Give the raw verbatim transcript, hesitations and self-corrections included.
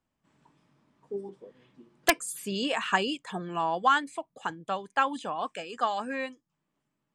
的士喺銅鑼灣福群道兜左幾個圈